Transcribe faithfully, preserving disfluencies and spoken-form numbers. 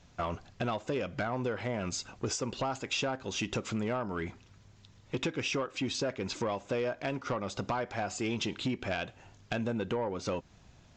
and Althea bound their hands with some plastic shackles she took from the armory. It took a short few seconds for Althea and Kronos to bypass the ancient keypad, and then the door was open.